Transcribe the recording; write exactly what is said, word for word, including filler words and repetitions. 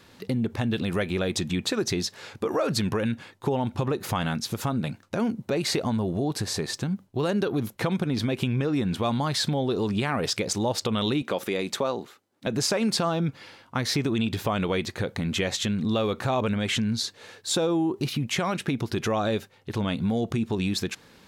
independently regulated utilities, but roads in Britain call on public finance for funding. Don't base it on the water system. We'll end up with companies making millions while my small little Yaris gets lost on a leak off the A twelve. At the same time, I see that we need to find a way to cut congestion, lower carbon emissions, so if you charge people to drive, it'll make more people use the... Tr-